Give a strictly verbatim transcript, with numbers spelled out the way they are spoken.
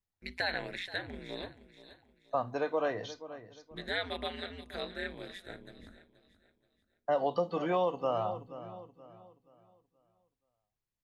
Bir tane var işte bungalov. Tamam, direkt oraya geç. Bir de babamların kaldığı ev var işte annemle. Ha, o da duruyor orada.